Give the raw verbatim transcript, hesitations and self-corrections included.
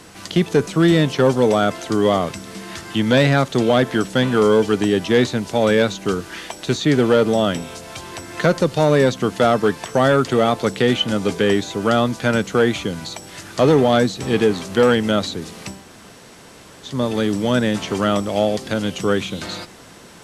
Keep the three inch overlap throughout. You may have to wipe your finger over the adjacent polyester to see the red line. Cut the polyester fabric prior to application of the base around penetrations. Otherwise, it is very messy. Approximately one inch around all penetrations.